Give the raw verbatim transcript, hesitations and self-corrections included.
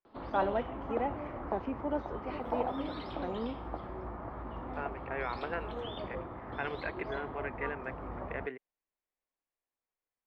معلومات كتيرة، ففي فرص أتيحت ليّا أكتر، فاهمني؟ فاهمِك أيوه، عامةً يعني أنا متأكد إن أنا المرّة الجاية لمّا آجي نتقابل